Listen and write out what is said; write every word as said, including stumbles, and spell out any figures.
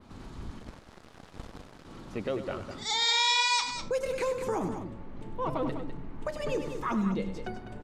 To go down. Where did it come from? Oh, I found it. What do you mean you found it?